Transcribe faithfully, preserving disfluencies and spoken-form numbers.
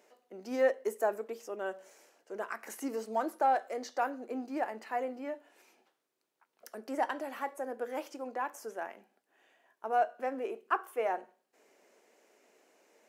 In dir ist da wirklich so eine so ein aggressives Monster entstanden, in dir, ein Teil in dir. Und dieser Anteil hat seine Berechtigung, da zu sein. Aber wenn wir ihn abwehren,